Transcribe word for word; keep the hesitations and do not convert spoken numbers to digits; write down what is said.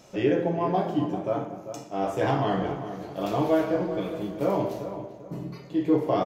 É como uma Makita, tá? A serra mármore. Ela não vai até no canto. Então, o que que eu faço?